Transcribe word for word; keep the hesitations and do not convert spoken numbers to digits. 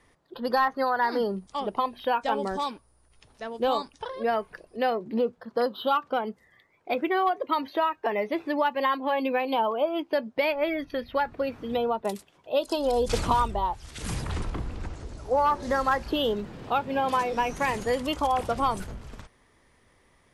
If you guys know what I mean. Oh, the pump shotgun double merch. Pump. Double no, pump. No, no, Luke, the shotgun. If you know what the pump shotgun is, this is the weapon I'm holding right now. It is the it is the Sweat Police's main weapon, aka the combat. Or if you know my team, or if you know my, my friends, we call it the pump.